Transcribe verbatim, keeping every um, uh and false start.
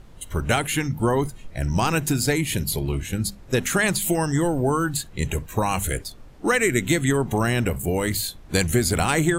production, growth, and monetization solutions that transform your words into profit. Ready to give your brand a voice? Then visit i hear